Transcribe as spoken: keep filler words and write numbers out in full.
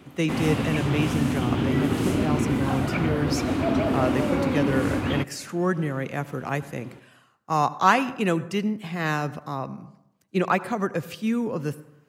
They did an amazing job. They had two thousand volunteers. Uh, they put together an extraordinary effort, I think. Uh, I, you know, didn't have, um, you know, I covered a few of the